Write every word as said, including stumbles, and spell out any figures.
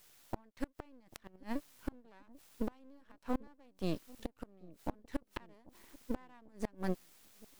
अन्थोब बायनो थाङो होमब्ला बायनो हाथावना बायदि रोखोमनि अन्थोब आरो बारा मोजां मोन